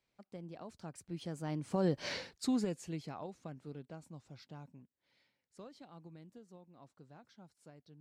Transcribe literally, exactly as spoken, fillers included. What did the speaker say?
Denn die Auftragsbücher seien voll. Zusätzlicher Aufwand würde das noch verstärken. Solche Argumente sorgen auf Gewerkschaftsseite